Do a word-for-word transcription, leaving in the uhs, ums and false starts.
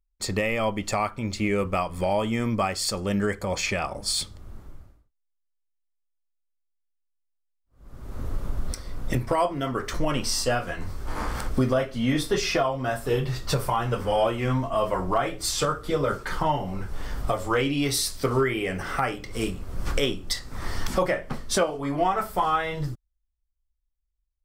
Today I'll be talking to you about volume by cylindrical shells. In problem number twenty-seven, we'd like to use the shell method to find the volume of a right circular cone of radius three and height eight. Okay, so we want to find